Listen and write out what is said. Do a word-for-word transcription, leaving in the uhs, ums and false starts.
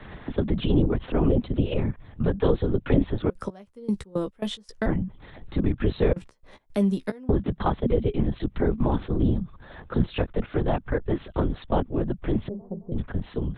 So the genii were thrown into the air, but those of the princes were collected into a precious urn to be preserved, and the urn was deposited in a superb mausoleum constructed for that purpose on the spot where the princes had been consumed.